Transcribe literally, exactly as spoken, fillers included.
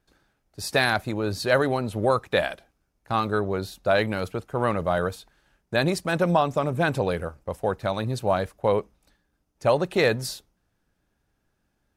To staff, he was everyone's work dad. Conger was diagnosed with coronavirus. Then he spent a month on a ventilator before telling his wife, quote, "Tell the kids